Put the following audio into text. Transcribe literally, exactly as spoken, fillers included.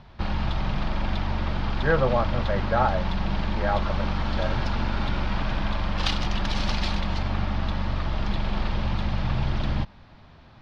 You're the one who may die, the alchemist said.